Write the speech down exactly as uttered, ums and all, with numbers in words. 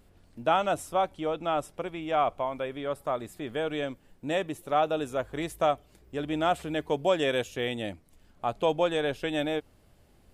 danas svaki od nas, prvi ja, pa onda i vi ostali svi, verujem, ne bi stradali za Hrista, jer bi našli neko bolje rješenje. A to bolje rješenje ne